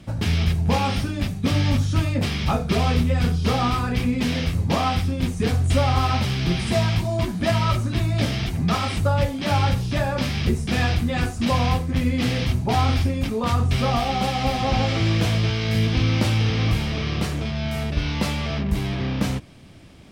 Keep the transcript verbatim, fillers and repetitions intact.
Ваши души огонь не жарит, ваши сердца и все увязли настоящем, и свет не смотрит в ваши глаза.